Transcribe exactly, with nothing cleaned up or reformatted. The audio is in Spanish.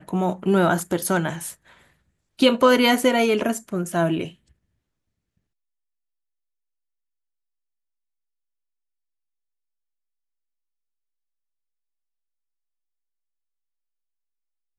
como nuevas personas. ¿Quién podría ser ahí el responsable?